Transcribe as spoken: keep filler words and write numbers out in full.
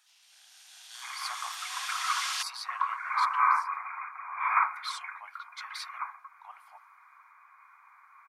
Some of the Caesarian manuscripts have the so-called Jerusalem colophon.